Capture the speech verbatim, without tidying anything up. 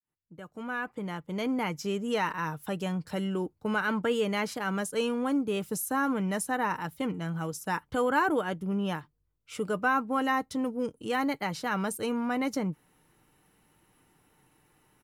da kuma fina-finan Najeriya a fagen kallo, kuma an bayyana shi a matsayin wanda ya fi samun nasara a fim ɗin Hausa. Tauraro a duniya, Shugaba Bola Tinubu ya naɗa shi a matsayin manajan